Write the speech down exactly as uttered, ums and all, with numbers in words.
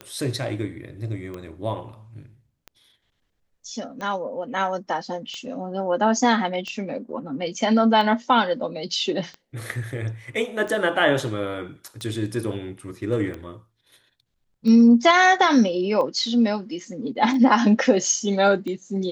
剩下一个语言，那个语言我有点忘了。嗯，行，那我我那我打算去，我我到现在还没去美国呢，每天都在那儿放着都没去。哎，那加拿大有什么就是这种主题乐园吗？嗯，加拿大没有，其实没有迪士尼，加拿大很可惜没有迪士尼。